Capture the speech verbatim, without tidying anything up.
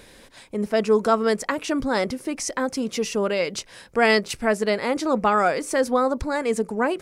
In the federal government's action plan to fix our teacher shortage, Branch President Angela Burrows says while the plan is a great